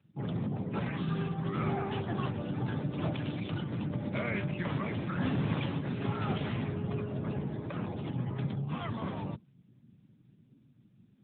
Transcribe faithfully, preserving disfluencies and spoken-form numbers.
Thank you, my friend.